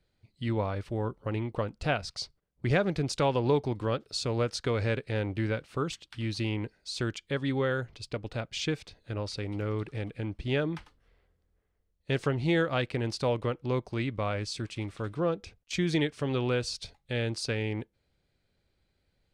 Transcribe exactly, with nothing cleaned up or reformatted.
U I for running grunt tasks. We haven't installed a local grunt, so let's go ahead and do that first using search everywhere. Just double tap shift and I'll say node and N P M. And from here I can install grunt locally by searching for grunt, choosing it from the list and saying